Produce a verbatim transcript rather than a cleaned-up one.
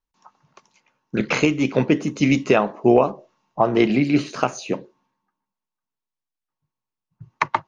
Le crédit compétitivité emploi en est l'illustration.